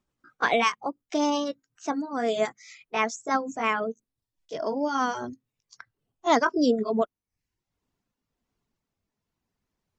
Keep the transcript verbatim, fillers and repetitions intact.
Họ là OK, xong rồi, ờ, đào sâu vào, kiểu, ờ, đó là góc nhìn của một